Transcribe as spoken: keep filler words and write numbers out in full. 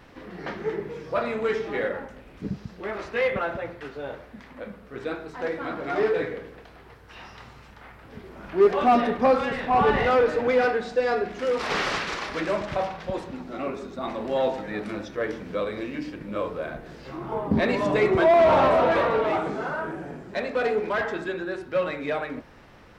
What do you wish here? We have a statement, I think, to present. Uh, present the statement, and I'll take it. We have come to post this public notice, and we understand the truth. We don't post notices on the walls of the administration building, and you should know that. Any statement... Anybody who marches into this building yelling,